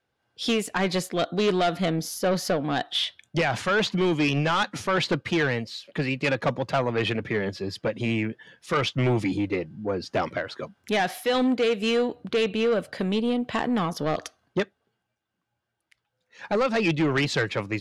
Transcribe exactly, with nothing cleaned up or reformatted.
he's, I just, lo- we love him so, so much. Yeah, first movie, not first appearance, because he did a couple television appearances, but he first movie he did was Down Periscope. Yeah, film debut debut of comedian Patton Oswalt. Yep. I love how you do research of these